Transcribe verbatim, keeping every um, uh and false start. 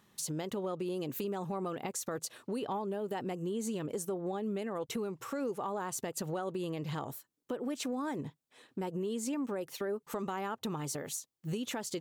To mental well-being and female hormone experts, we all know that magnesium is the one mineral to improve all aspects of well-being and health. But which one? Magnesium Breakthrough from Bioptimizers, the trusted